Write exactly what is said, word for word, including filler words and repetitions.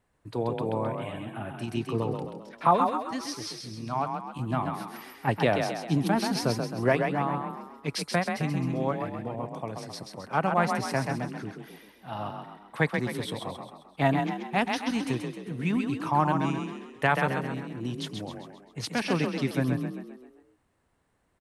Duo and uh, Didi Global. However, this is not enough. I guess investors are right now expecting more and more policy support. Otherwise, the sentiment could uh, quickly fizzle out. And actually, the real economy definitely needs more, especially given